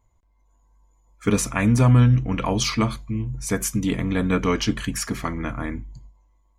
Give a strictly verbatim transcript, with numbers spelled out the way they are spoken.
Für das Einsammeln und Ausschlachten setzten die Engländer deutsche Kriegsgefangene ein.